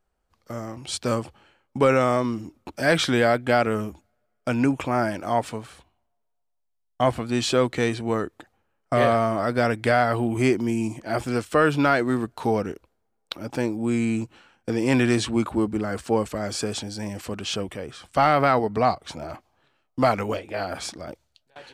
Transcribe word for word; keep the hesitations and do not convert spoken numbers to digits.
um, stuff. But um, actually, I got a a new client off of off of this showcase work. Yeah. Uh, I got a guy who hit me after the first night we recorded. I think we at the end of this week we'll be like four or five sessions in for the showcase. Five hour blocks now. By the way, guys, like